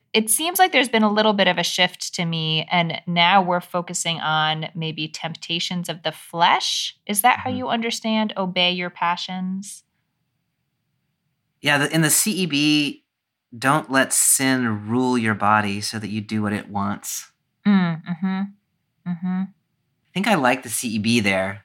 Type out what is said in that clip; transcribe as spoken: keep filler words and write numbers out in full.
It seems like there's been a little bit of a shift to me, and now we're focusing on maybe temptations of the flesh. Is that how you understand obey your passions? Yeah, in the C E B, don't let sin rule your body so that you do what it wants. Mm, mm-hmm, mm-hmm. I think I like the C E B there.